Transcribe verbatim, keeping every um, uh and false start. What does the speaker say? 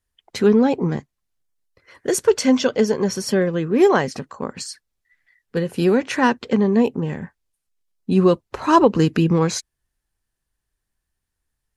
to enlightenment. This potential isn't necessarily realized, of course, but if you are trapped in a nightmare, you will probably be more